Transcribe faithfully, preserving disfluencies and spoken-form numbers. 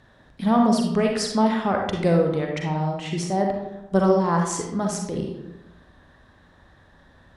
"It almost breaks my heart to go, dear child," she said, "but alas, it must be."